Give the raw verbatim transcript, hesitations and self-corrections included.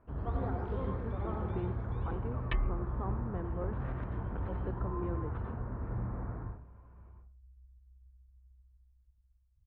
findings from some members of the community.